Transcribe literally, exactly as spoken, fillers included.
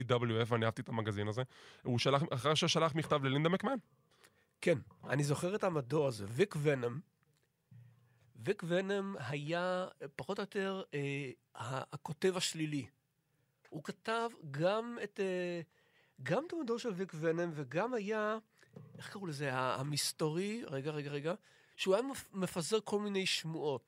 דאבליו אף, אני אהבתי את המגזין הזה, הוא שלח, אחרי ששלח מכתב ללינדה מקמן. כן, אני זוכר את המדור הזה, ויק ונם, ויק ונם היה פחות או יותר אה, הכותב השלילי. הוא כתב גם את, אה, גם את המדור של ויק ונם, וגם היה, איך קראו לזה, המסתורי, רגע, רגע, רגע, שהוא היה מפזר כל מיני שמועות.